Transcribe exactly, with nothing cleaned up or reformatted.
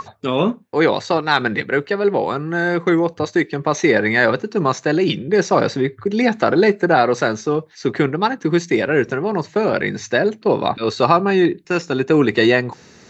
Ja. Och jag sa, nej men det brukar väl vara en sju åtta stycken passeringar. Jag vet inte hur man ställer in det, sa jag. Så vi letade lite där och sen så, så kunde man inte justera det utan det var något förinställt då va. Och så har man ju testat lite olika gäng